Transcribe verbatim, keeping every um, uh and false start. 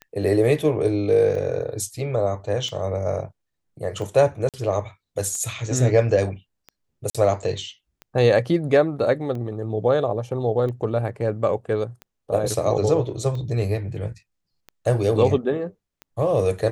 الاليميتور الستيم ما لعبتهاش على، يعني شفتها ناس بتلعبها بس حاسسها امم جامده قوي، بس ما لعبتهاش. هي اكيد جامده اجمد من الموبايل علشان الموبايل كلها هاكات بقى وكده، انت لا بس عارف الموضوع ده. ظبطوا ظبطوا الدنيا جامد دلوقتي، قوي قوي ظبط يعني. الدنيا. اه ده كان